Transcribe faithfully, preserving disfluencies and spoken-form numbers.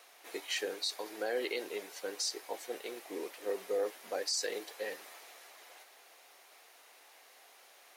Depictions of Mary in infancy often include her birth by Saint Anne.